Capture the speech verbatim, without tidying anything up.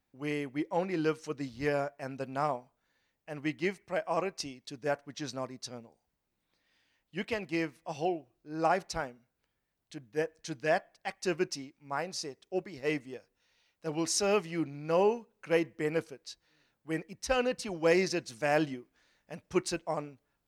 where we only live for the here and the now, and we give priority to that which is not eternal. You can give a whole lifetime to that, to that activity, mindset, or behavior that will serve you no great benefit when eternity weighs its value and puts it on